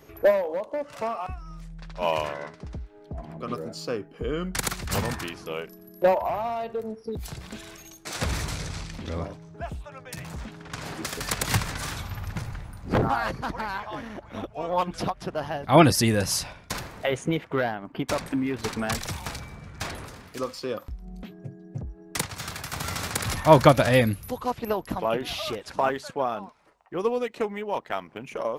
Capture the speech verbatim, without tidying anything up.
Whoa, what the fuck? Oh. Got nothing to say, pimp. Not on B side. No, I didn't see. Really? Less than a minute. One top to the head. I want to see this. Hey, Sniff Graham, keep up the music, man. You'd love to see it. Oh god, the aim. Fuck off, you little camping shit. Close one. You're the one that killed me while camping, shut up.